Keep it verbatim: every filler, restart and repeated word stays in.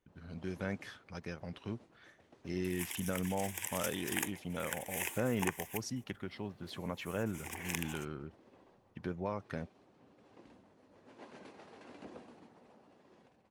de, de vaincre la guerre entre eux. Et finalement, ouais, et, et finalement, enfin, il évoque aussi quelque chose de surnaturel. Il, euh, il peut voir qu'un